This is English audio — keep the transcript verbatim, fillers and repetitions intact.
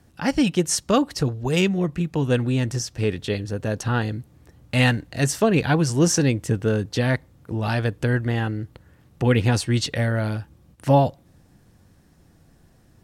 I think it spoke to way more people than we anticipated, James, at that time. And it's funny, I was listening to the Jack Live at Third Man Boarding House Reach era vault